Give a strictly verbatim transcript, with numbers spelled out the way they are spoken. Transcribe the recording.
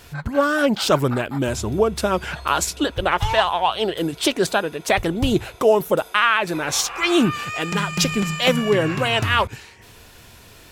blind shoveling that mess. And one time I slipped and I fell all in it, and the chicken started attacking me, going for the eyes, and I screamed and knocked chickens everywhere and ran out.